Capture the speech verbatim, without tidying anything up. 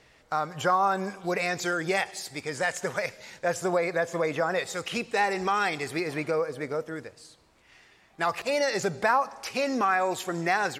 Um, John would answer yes, because that's the way, that's the way, that's the way John is. So keep that in mind as we, as we go, as we go through this. Now, Cana is about ten miles from Nazareth.